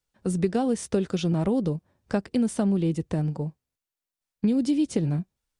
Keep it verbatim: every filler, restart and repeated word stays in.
Сбегалось столько же народу, как и на саму леди Тенгу. Неудивительно,